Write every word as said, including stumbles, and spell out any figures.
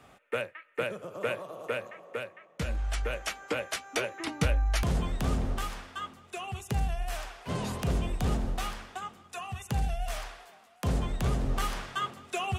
back, back, back, back, back, back, back, back, back, back.